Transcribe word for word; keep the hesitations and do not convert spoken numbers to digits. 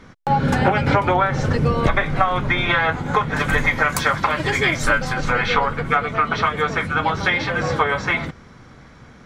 Wind from the west, a bit cloudy, uh, good visibility, temperature of twenty degrees Celsius, very short. Cabin crew showing your safety demonstration. This is for your safety.